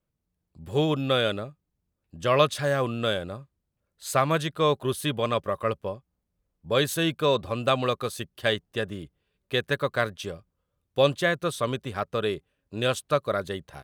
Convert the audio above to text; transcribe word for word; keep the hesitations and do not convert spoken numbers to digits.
ଭୂ ଉନ୍ନୟନ, ଜଳଛାୟା ଉନ୍ନୟନ, ସାମାଜିକ ଓ କୃଷି ବନ ପ୍ରକଳ୍ପ, ବୈଷୟିକ ଓ ଧନ୍ଦାମୂଳକ ଶିକ୍ଷା ଇତ୍ୟାଦି କେତେକ କାର୍ଯ୍ୟ ପଞ୍ଚାୟତ ସମିତି ହାତରେ ନ୍ୟସ୍ତ କରାଯାଇଥାଏ ।